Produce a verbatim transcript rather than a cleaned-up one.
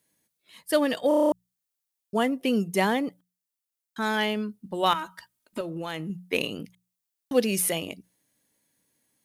So in order one thing done, time block the one thing. What he's saying.